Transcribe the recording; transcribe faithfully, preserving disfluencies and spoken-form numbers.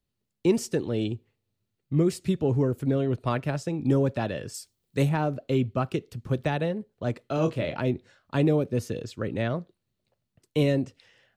instantly, most people who are familiar with podcasting know what that is. They have a bucket to put that in. Like, okay, I, I know what this is right now. And